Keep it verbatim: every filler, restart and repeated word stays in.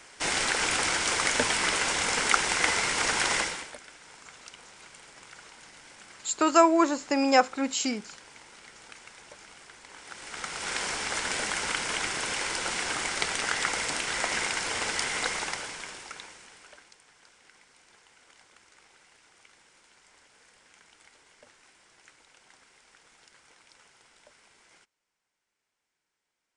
Что за ужас ты меня включить?